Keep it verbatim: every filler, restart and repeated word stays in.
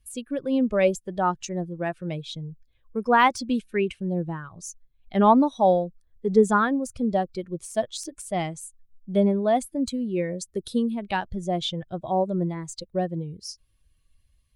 secretly embraced the doctrine of the Reformation, were glad to be freed from their vows, and on the whole, the design was conducted with such success that in less than two years the king had got possession of all the monastic revenues.